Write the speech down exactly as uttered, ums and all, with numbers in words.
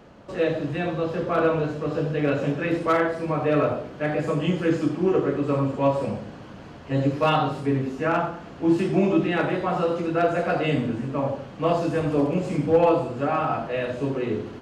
É, fizemos, nós separamos esse processo de integração em três partes. Uma delas é a questão de infraestrutura, para que os alunos possam, é, de fato, se beneficiar. O segundo tem a ver com as atividades acadêmicas. Então, nós fizemos alguns simpósios já é, sobre